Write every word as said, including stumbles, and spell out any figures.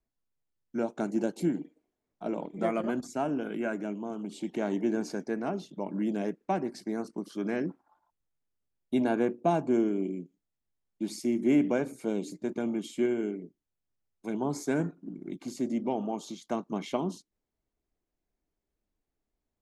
leur candidature. Alors, dans la même salle, il y a également un monsieur qui est arrivé d'un certain âge. Bon, lui, il n'avait pas d'expérience professionnelle. Il n'avait pas de, de C V. Bref, c'était un monsieur vraiment simple et qui s'est dit, bon, moi aussi, je tente ma chance.